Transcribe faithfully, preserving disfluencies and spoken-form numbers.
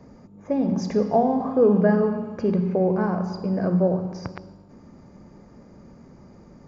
Thanks to all who voted for us in the awards.